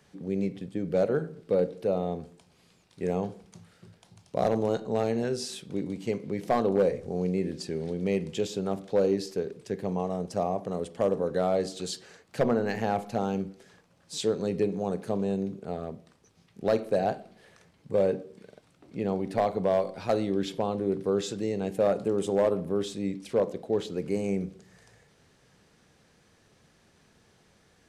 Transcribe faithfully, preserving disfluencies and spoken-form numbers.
We need to do better, but, um, you know, bottom line is we, we, came, we found a way when we needed to, and we made just enough plays to, to come out on top, and I was proud of our guys just coming in at halftime. Certainly didn't want to come in uh, like that, but you know, we talk about how do you respond to adversity, and I thought there was a lot of adversity throughout the course of the game.